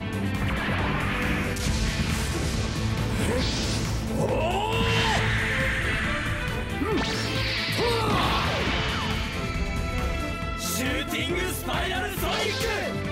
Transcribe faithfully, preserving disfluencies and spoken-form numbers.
シューティングスパイラルソニック